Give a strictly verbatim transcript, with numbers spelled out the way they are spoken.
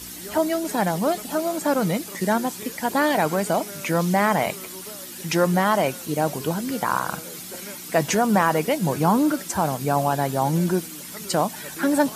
형용사랑은 형용사로는 드라마틱하다라고 해서 dramatic, dramatic이라고도 합니다. 그러니까 dramatic은 뭐 연극처럼 영화나 연극 그쵸? 항상